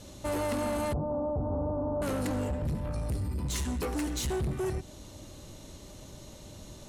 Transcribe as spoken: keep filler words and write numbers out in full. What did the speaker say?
छुप छुप